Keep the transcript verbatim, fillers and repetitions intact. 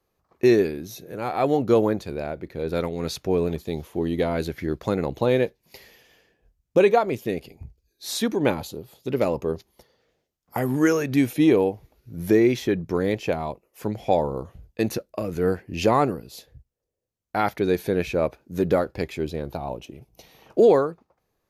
is, and I, I won't go into that because I don't want to spoil anything for you guys if you're planning on playing it, but it got me thinking. Supermassive, the developer, I really do feel they should branch out from horror into other genres after they finish up the Dark Pictures anthology. Or